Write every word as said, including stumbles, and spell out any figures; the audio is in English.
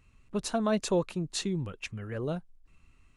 But am I talking too much, Marilla?